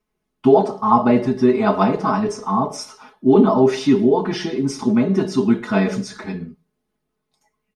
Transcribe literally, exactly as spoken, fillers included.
Dort arbeitete er weiter als Arzt, ohne auf chirurgische Instrumente zurückgreifen zu können.